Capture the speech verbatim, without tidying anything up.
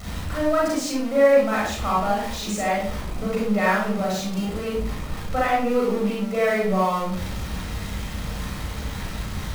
"I wanted to very much, Papa," she said, looking down and blushing deeply, "but I knew it would be very wrong."